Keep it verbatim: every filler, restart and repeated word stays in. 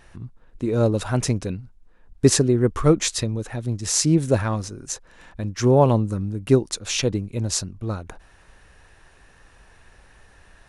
the Earl of Huntingdon, bitterly reproached him with having deceived the Houses and drawn on them the guilt of shedding innocent blood.